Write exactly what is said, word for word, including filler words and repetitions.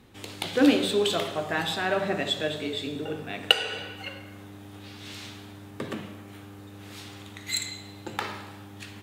A tömény sósabb hatására heves pezsgés indult meg.